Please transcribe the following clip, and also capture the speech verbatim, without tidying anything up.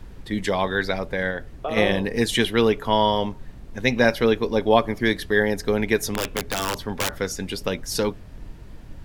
two joggers out there, oh. and it's just really calm. I think that's really cool. Like walking through the experience, going to get some like McDonald's from breakfast, and just like soak